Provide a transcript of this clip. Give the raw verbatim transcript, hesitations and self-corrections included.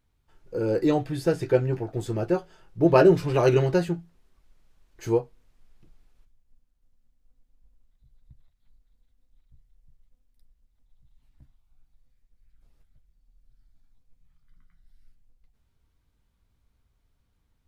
euh, et en plus de ça, c'est quand même mieux pour le consommateur, bon bah allez, on change la réglementation. Tu vois.